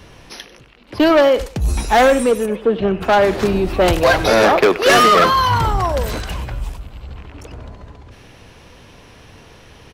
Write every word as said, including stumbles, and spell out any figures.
Too late. I already made the decision prior to you saying it. I'm like, uh, oh, killed yeah.